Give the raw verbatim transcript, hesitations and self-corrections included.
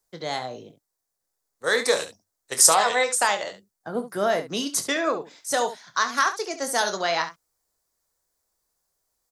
today. Very good. Excited. Yeah, we're excited. Oh, good. Me too. So I have to get this out of the way. I